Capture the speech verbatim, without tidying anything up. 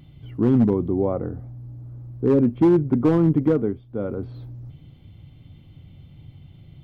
rainbowed the water. They had achieved the going together status.